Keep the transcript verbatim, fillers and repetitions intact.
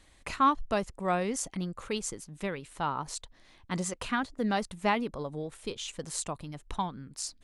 Carp both grows and increases very fast, and is accounted the most valuable of all fish for the stocking of ponds.